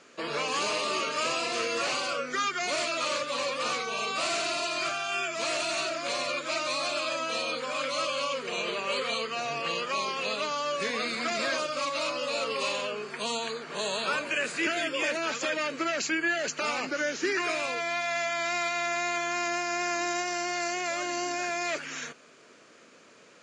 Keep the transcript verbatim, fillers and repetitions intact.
Andrés Iniesta, Andresito.